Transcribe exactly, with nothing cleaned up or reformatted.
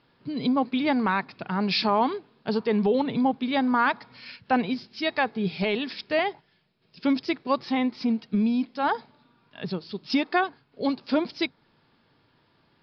Immobilienmarkt anschauen, also den Wohnimmobilienmarkt, dann ist circa die Hälfte, fünfzig Prozent sind Mieter, also so circa, und fünfzig